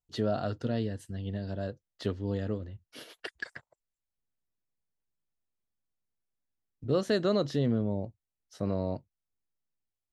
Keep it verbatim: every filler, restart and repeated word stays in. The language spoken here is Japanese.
うちはアウトライヤーつなぎながらジョブをやろうね。どうせどのチームも、その、